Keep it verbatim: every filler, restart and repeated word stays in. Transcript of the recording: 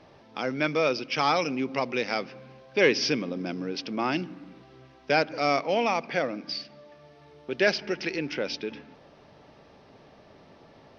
I remember as a child, and you probably have very similar memories to mine, that uh, all our parents were desperately interested